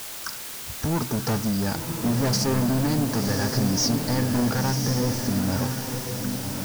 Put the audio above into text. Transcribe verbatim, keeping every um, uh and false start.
Pur tuttavia, il riassorbimento della crisi ebbe un carattere effimero.